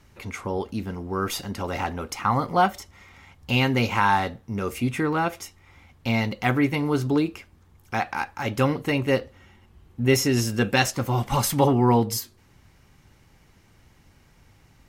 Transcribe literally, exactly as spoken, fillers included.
control even worse until they had no talent left and they had no future left and everything was bleak. I, I, I don't think that this is the best of all possible worlds